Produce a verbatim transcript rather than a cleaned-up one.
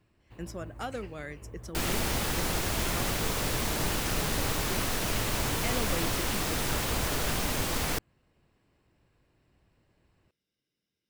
And so in other words, it's a way to keep and a way to keep